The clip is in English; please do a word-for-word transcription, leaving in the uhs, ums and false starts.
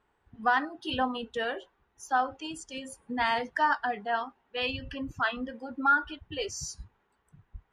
One kilometer southeast is Nalca Adda, where you can find a good marketplace.